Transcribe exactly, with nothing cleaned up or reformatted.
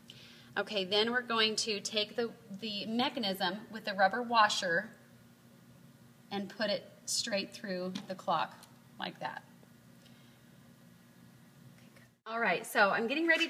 Okay, then we're going to take the, the mechanism with the rubber washer and put it straight through the clock like that. All right, so I'm getting ready